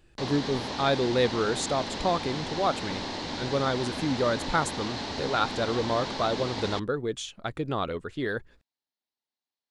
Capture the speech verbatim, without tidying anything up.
A group of idle labourers stopped talking to watch me, and when I was a few yards past them, they laughed at a remark by one of the number which I could not overhear.